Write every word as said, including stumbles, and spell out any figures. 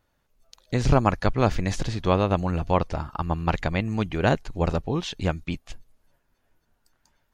És remarcable la finestra situada damunt la porta, amb emmarcament motllurat, guardapols i ampit.